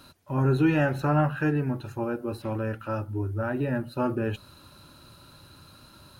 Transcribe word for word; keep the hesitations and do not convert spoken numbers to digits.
آرزوی امسالم خیلی متفاوت با سالهای قبل بود و اگه امسال بهش